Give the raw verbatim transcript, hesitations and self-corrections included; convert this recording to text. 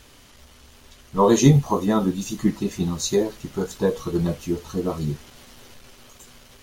L'origine provient de difficultés financières qui peuvent être de nature très variée.